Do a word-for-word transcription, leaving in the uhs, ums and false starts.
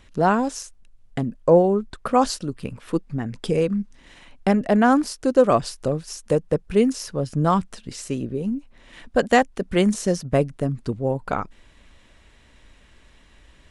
Last, an old, cross-looking footman came and announced to the Rostovs that the prince was not receiving, but that the princess begged them to walk up.